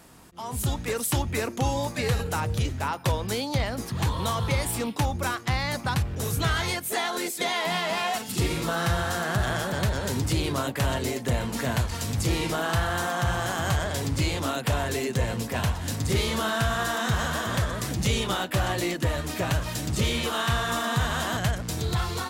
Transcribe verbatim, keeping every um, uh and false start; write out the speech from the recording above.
Он супер-супер-пупер, таких как он и нет. Но песенку про это узнает целый свет. Дима, Дима Калиденко, Дима, Дима Калиденко, Дима, Дима Калиденко, Дима.